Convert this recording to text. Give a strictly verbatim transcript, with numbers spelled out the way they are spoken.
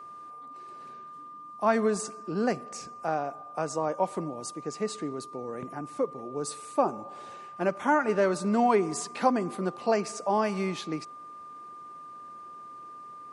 I was late, uh, as I often was, because history was boring and football was fun. And apparently there was noise coming from the place I usually